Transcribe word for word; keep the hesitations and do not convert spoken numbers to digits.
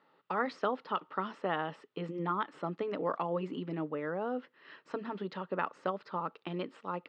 Our self-talk process is not something that we're always even aware of. Sometimes we talk about self-talk and it's like